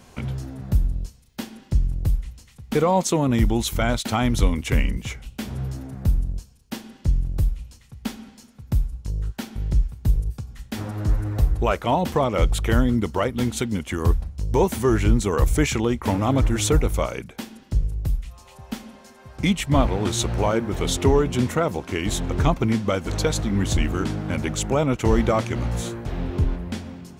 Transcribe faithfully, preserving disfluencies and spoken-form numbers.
It also enables fast time zone change. Like all products carrying the Breitling signature, both versions are officially chronometer certified. Each model is supplied with a storage and travel case accompanied by the testing receiver and explanatory documents.